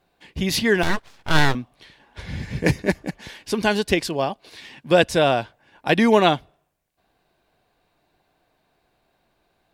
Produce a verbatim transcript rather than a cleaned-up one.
He's here now. Um, sometimes it takes a while, but uh, I do want to